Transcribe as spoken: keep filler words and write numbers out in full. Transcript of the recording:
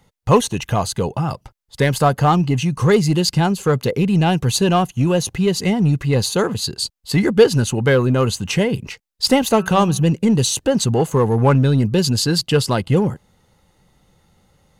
Postage costs go up. Stamps dot com gives you crazy discounts for up to eighty-nine percent off U S P S and U P S services, so your business will barely notice the change. Stamps dot com has been indispensable for over one million businesses just like yours.